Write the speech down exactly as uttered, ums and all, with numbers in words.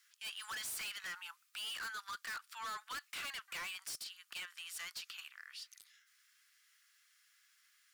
that you want to say to them, you know, be on the lookout for? What kind of guidance do you give these educators?